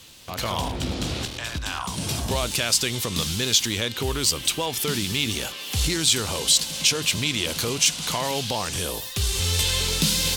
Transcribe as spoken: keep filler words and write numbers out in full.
And now, broadcasting from the ministry headquarters of twelve thirty Media, here's your host, church media coach Carl Barnhill.